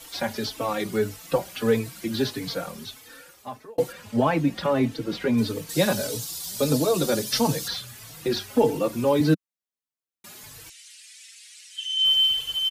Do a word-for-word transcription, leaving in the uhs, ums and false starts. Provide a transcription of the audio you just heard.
satisfied with doctoring existing sounds. After all, why be tied to the strings of a piano when the world of electronics is full of noises?